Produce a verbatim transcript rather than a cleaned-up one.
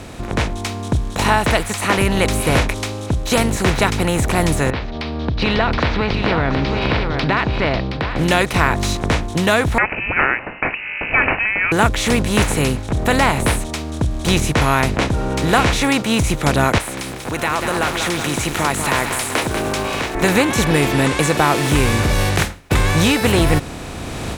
Perfect Italian lipstick. Gentle Japanese cleanser. Deluxe Swiss serum. That's it. No catch. No pro- Luxury beauty for less. Beauty Pie. Luxury beauty products without the luxury beauty price tags. The vintage movement is about you. You believe in